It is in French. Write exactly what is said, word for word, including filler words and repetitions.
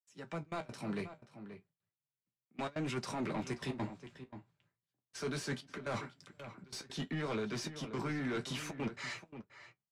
Il n'y a pas de mal à trembler. Moi-même je tremble en t'écrivant. Soit de ceux qui pleurent, de ceux qui hurlent, de ceux qui brûlent, qui fondent,